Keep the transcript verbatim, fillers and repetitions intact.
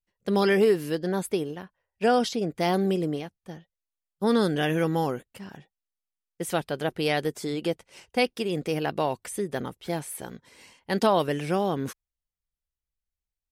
De håller huvudena stilla, rör sig inte en millimeter. Hon undrar hur de orkar. Det svarta draperade tyget täcker inte hela baksidan av pjäsen. En tavelram